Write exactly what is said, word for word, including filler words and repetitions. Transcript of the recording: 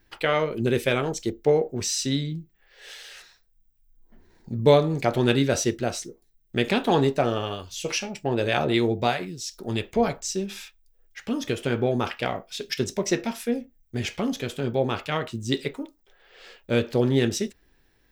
une référence qui n'est pas aussi bonne quand on arrive à ces places-là. Mais quand on est en surcharge pondérale et obèse, on n'est pas actif, je pense que c'est un bon marqueur. Je ne te dis pas que c'est parfait, mais je pense que c'est un bon marqueur qui dit, écoute, euh, ton I M C,